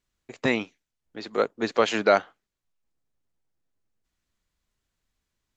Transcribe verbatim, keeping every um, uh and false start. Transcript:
O que tem? Vê se, vê se posso te ajudar.